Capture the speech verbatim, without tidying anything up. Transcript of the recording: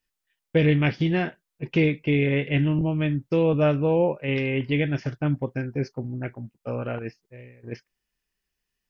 Pero imagina que, que en un momento dado eh, lleguen a ser tan potentes como una computadora de, este- de